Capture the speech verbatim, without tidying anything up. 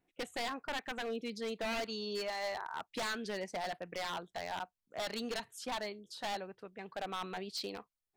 che sei ancora a casa con i tuoi genitori eh, a piangere se hai la febbre alta e a, a ringraziare il cielo che tu abbia ancora mamma vicino.